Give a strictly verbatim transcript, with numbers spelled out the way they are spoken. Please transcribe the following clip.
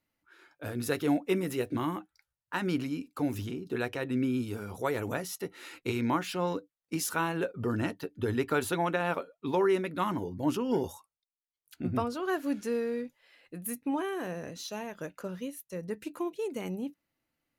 Euh, nous accueillons immédiatement Amélie Convier de l'Académie euh, Royal Ouest et Marshall Israel Burnett de l'école secondaire Laurier McDonald. Bonjour. Bonjour à vous deux. Dites-moi, euh, chère choriste, depuis combien d'années